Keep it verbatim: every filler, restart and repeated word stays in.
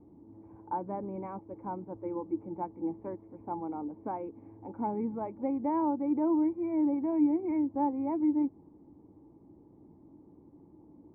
Uh, then the announcement comes that they will be conducting a search for someone on the site, and Carly's like, they know, they know we're here, they know you're here, Sonny, everything.